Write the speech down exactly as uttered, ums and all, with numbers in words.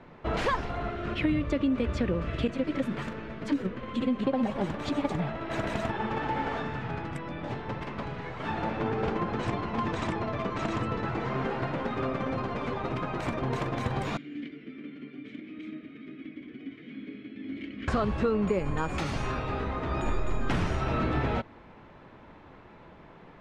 효율적인 대처로 계지를 꿰뚫었습니다. 참고로 비비는 비비반의 말 따위 쉽게 하지 않아요. 전투응대에 나섭니다.